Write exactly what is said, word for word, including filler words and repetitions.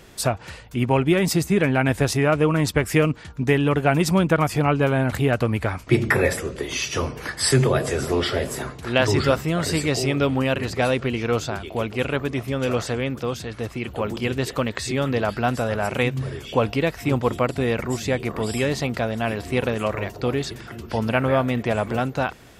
y volvía a insistir en la necesidad de una inspección del Organismo Internacional de la Energía Atómica. La situación sigue siendo muy arriesgada y peligrosa. Cualquier repetición de los eventos, es decir, cualquier desconexión de la planta de la red, cualquier acción por parte de Rusia que podría desencadenar el cierre de los reactores, pondrá nuevamente a la planta